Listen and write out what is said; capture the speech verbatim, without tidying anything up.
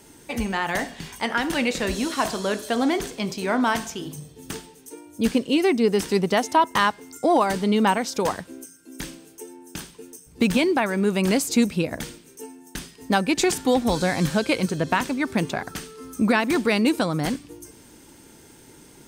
New matter, and I'm going to show you how to load filaments into your Mod T. You can either do this through the desktop app or the New Matter store. Begin by removing this tube here. Now get your spool holder and hook it into the back of your printer. Grab your brand new filament,